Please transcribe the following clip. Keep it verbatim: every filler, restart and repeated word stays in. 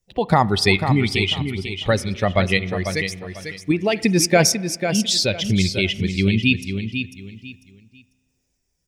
Conversation, communications, communications with President Trump on January sixth. We'd like to discuss, to discuss each such communication with you in detail.